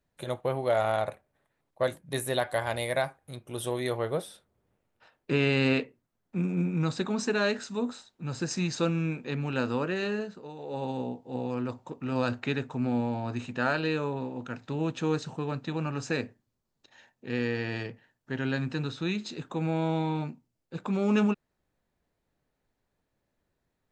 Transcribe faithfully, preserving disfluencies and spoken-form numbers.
que uno puede jugar cual- desde la caja negra, incluso videojuegos. Eh, no sé cómo será Xbox, no sé si son emuladores o, o- o los, co- los adquieres como digitales o, o cartuchos, esos juegos antiguos, no lo sé. Eh, pero la Nintendo Switch es como, es como un emulador